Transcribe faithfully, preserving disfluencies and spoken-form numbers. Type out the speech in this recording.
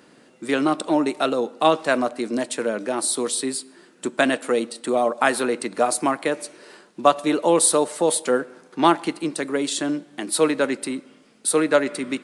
will not only allow alternative natural gas sources to penetrate to our isolated gas markets, but will also foster market integration and solidarity, solidarity between